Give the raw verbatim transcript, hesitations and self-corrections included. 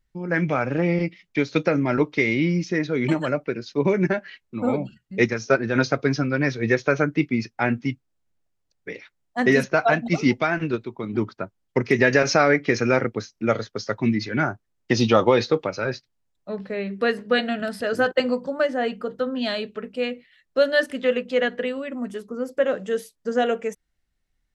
no, la embarré, yo esto tan malo que hice, soy una mala persona. No, Ok. ella está, ella no está pensando en eso, ella está antipi, anti, vea, ella está Anticipando. anticipando tu conducta, porque ella ya sabe que esa es la, repues- la respuesta condicionada, que si yo hago esto, pasa esto. Ok, pues bueno, no sé, o sea, tengo como esa dicotomía ahí porque, pues no es que yo le quiera atribuir muchas cosas, pero yo, s- o sea, lo que